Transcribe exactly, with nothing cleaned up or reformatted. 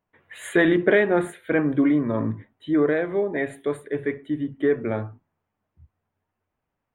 Se li prenos fremdulinon, tiu revo ne estos efektivigebla.